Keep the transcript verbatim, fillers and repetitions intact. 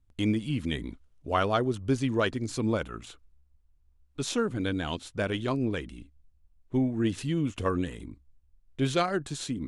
In the evening, while I was busy writing some letters, the servant announced that a young lady, who refused her name, desired to see me.